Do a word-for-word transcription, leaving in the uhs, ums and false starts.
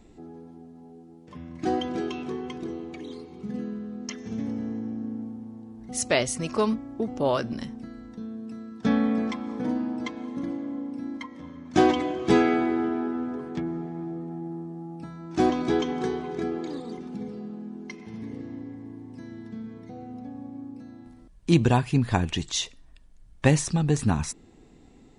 S pesnikom u podne. Ibrahim Hadžić. Pesma bez nas.